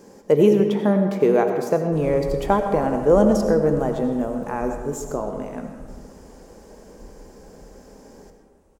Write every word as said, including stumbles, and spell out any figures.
that he's returned to after seven years to track down a villainous urban legend known as the Skull Man.